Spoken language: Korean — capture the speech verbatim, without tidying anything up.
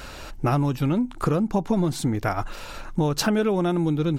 나눠주는 그런 퍼포먼스입니다. 뭐 참여를 원하는 분들은